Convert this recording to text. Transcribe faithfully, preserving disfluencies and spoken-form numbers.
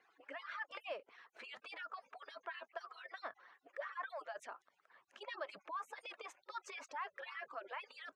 ग्राहकले फिर्ती रकम पुनः प्राप्त गर्न गाह्रो हुँदछ किनभने पसलले त्यस्तो चेष्टा ग्राहकहरूलाई